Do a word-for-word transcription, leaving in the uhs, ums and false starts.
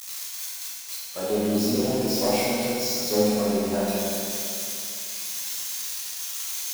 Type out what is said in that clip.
Bei der Dosierung des Waschmittels sollte man den Herd